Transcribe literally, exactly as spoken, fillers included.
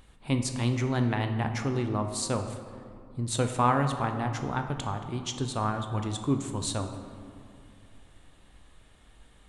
Hence angel and man naturally love self, in so far as by natural appetite each desires what is good for self.